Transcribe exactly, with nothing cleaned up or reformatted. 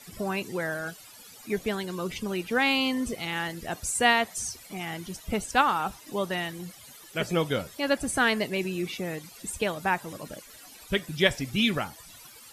point where you're feeling emotionally drained and upset and just pissed off, well then... That's no good. Yeah, that's a sign that maybe you should scale it back a little bit. Take the Jesse D route.